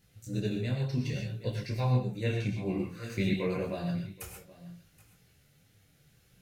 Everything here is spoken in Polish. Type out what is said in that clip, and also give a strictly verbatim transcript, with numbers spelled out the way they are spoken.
Gdyby miało czucie, odczuwałoby wielki ból w chwili polerowania.